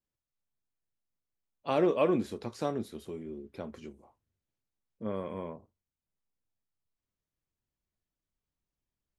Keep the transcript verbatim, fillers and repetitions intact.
ある、あるんですよ。たくさんあるんですよ。そういうキャンプ場が。うんうん。